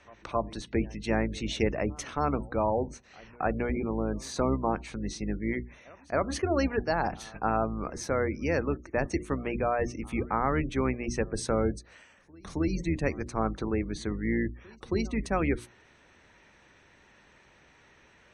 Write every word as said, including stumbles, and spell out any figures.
Pumped to speak to James. He shared a ton of gold. I know you're going to learn so much from this interview. And I'm just going to leave it at that. Um, so, yeah, look, that's it from me, guys. If you are enjoying these episodes, please do take the time to leave us a review. Please do tell your